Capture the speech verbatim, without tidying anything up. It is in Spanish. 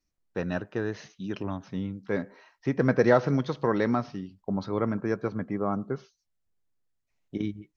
tener que decirlo, sí. Te, sí, te meterías en muchos problemas y como seguramente ya te has metido antes. Y